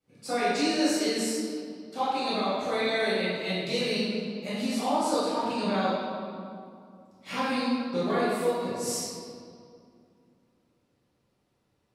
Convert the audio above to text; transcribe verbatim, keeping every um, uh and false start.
Sorry, Jesus is talking about prayer and, and giving, and he's also talking about having the right focus.